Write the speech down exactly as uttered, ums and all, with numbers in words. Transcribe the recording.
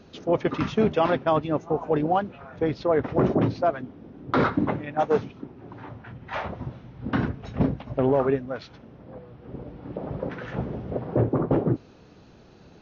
four fifty-two, Dominic Palladino four forty-one, Jay Sawyer four twenty-seven, and others a little low we didn't list.